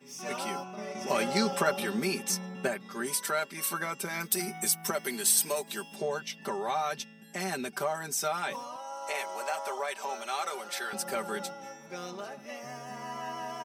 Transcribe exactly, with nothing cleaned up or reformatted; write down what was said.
Thank you. While you prep your meats, that grease trap you forgot to empty is prepping to smoke your porch, garage, and the car inside. And without the right home and auto insurance coverage,